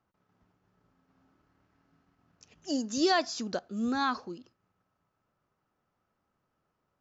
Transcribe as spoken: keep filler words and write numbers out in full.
иди отсюда нахуй